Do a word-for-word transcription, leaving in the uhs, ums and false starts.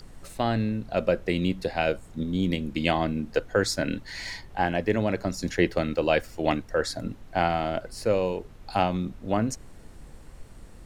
fun, uh, but they need to have meaning beyond the person. And I didn't want to concentrate on the life of one person. Uh, so um, once